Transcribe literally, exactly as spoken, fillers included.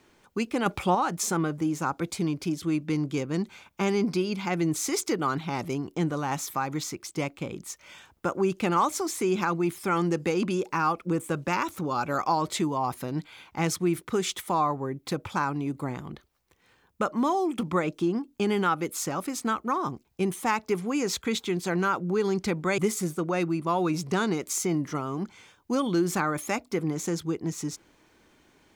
We can applaud some of these opportunities we've been given and indeed have insisted on having in the last five or six decades. But we can also see how we've thrown the baby out with the bathwater all too often as we've pushed forward to plow new ground. But mold breaking in and of itself is not wrong. In fact, if we as Christians are not willing to break "this is the way we've always done it" syndrome, we'll lose our effectiveness as witnesses.